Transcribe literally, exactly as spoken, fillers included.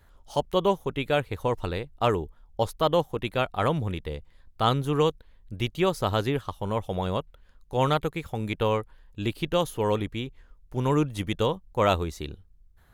সপ্তদশ শতিকাৰ শেষৰ ফালে আৰু অষ্টাদশ শতিকাৰ আৰম্ভণিতে তাঞ্জোৰত দ্বিতীয় শাহাজীৰ শাসনৰ সময়ত কৰ্ণাটকী সংগীতৰ লিখিত স্বৰলিপি পুনৰুজ্জীৱিত কৰা হৈছিল।